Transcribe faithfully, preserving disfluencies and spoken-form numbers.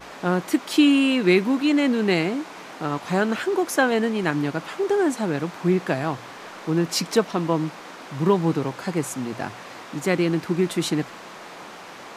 어, 특히 외국인의 눈에 어, 과연 한국 사회는 이 남녀가 평등한 사회로 보일까요? 오늘 직접 한번 물어보도록 하겠습니다. 이 자리에는 독일 출신의